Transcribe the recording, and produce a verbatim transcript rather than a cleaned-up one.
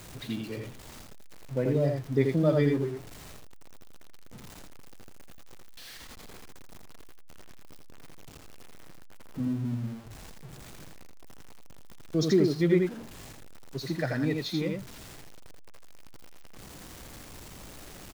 ठीक है बढ़िया है, देखूंगा फिर। तो उसकी उसकी भी उसकी कहानी अच्छी है।